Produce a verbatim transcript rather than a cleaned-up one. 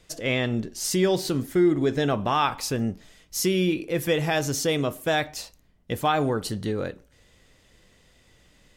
and seal some food within a box and see if it has the same effect if I were to do it.